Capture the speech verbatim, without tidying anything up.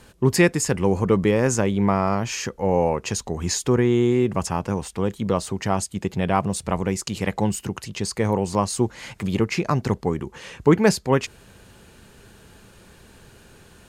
Lucie, ty se dlouhodobě zajímáš o českou historii dvacátého století, byla součástí teď nedávno zpravodajských rekonstrukcí Českého rozhlasu k výročí Antropoidu. Pojďme společně